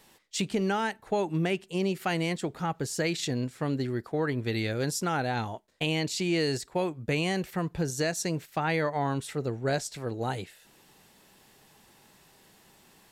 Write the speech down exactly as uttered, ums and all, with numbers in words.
She cannot, quote, make any financial compensation from the recording video. It's not out. And she is, quote, banned from possessing firearms for the rest of her life.